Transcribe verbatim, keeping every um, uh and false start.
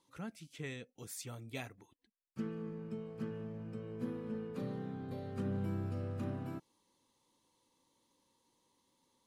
سقراطی که عصیانگر بود.